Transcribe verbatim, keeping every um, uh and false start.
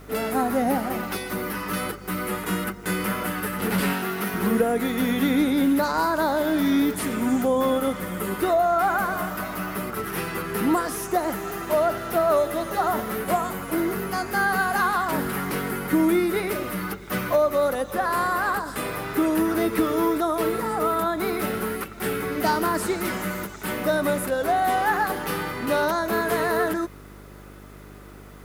裏切りならいつものことまして男と女なら不意に溺れた子猫のように騙し騙され